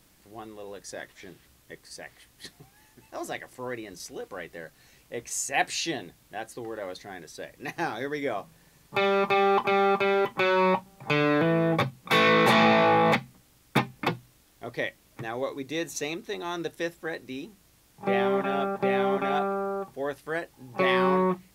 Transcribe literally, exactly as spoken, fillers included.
one little exception. Exception. That was like a Freudian slip right there. Exception. That's the word I was trying to say. Now, here we go. Okay, now what we did, same thing on the fifth fret D. Down, up, down, up. Fourth fret, down.